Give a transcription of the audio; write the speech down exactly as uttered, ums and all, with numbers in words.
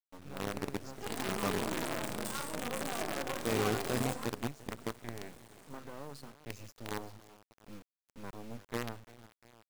Pero esta de míster Beast yo creo que, que sí estuvo, no, muy fea.